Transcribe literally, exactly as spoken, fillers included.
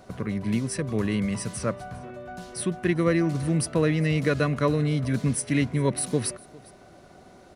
который длился более месяца. Суд приговорил к двум с половиной годам колонии девятнадцатилетнего псковского